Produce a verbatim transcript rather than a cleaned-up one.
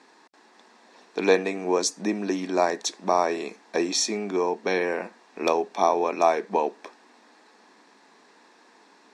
The landing was dimly lighted by a single bare, low-power light bulb.